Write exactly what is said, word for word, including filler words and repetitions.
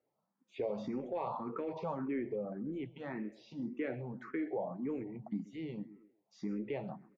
小型化和高效率的逆变器电路推广用于笔记型电脑。